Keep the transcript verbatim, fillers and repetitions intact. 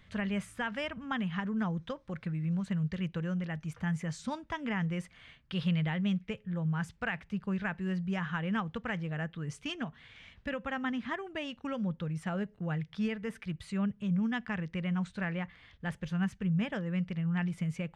Australia es saber manejar un auto, porque vivimos en un territorio donde las distancias son tan grandes que generalmente lo más práctico y rápido es viajar en auto para llegar a tu destino. Pero para manejar un vehículo motorizado de cualquier descripción en una carretera en Australia, las personas primero deben tener una licencia de